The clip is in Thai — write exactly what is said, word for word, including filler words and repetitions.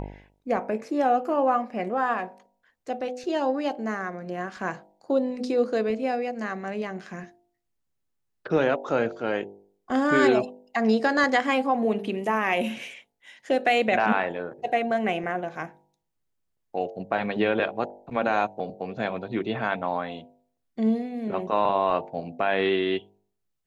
อยากไปเที่ยวแล้วก็วางแผนว่าจะไปเที่ยวเวียดนามอันเนี้ยค่ะคุณคิวเคยไปเที่ยวเวียดนามมาหรือยังคะเคยครับเคยเคยอ่าคืออย่างอย่างนี้ก็น่าจะให้ข้อมูลพิมพ์ได้เคยไปแบบได้เลยจะไปเมืองไหนมาเหรอคะโอ้ผมไปมาเยอะเลยเพราะธรรมดาผมผมสมัยผมต้องอยู่ที่ฮานอยอืแล้วก็มผมไป